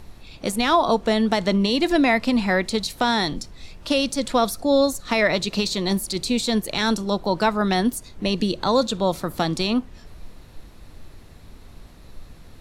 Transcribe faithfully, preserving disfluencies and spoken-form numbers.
is now open by the Native American Heritage Fund. K through twelve schools, higher education institutions, and local governments may be eligible for funding.